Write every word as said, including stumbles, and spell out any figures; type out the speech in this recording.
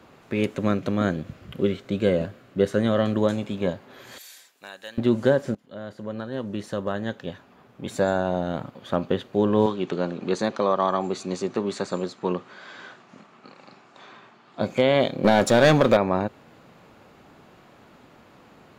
P teman-teman. Wih, tiga ya. Biasanya orang dua nih tiga. Nah, dan juga uh, sebenarnya bisa banyak ya. Bisa sampai sepuluh gitu kan. Biasanya kalau orang-orang bisnis itu bisa sampai sepuluh. Oke, nah cara yang pertama